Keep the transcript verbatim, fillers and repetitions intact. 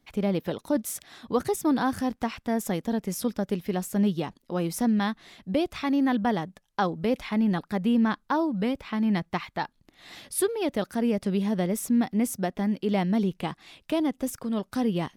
احتلال في القدس، وقسم آخر تحت سيطرة السلطة الفلسطينية ويسمى بيت حنين البلد أو بيت حنين القديمة أو بيت حنين التحت. سميت القرية بهذا الاسم نسبة إلى ملكة كانت تسكن القرية